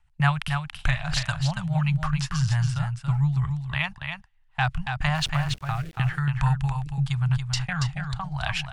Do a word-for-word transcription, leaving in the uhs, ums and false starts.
Now it came to pass that one morning Princess Zenza, the ruler of the land, happened to pass by the spot and heard Bobo giving a terrible tongue lashing.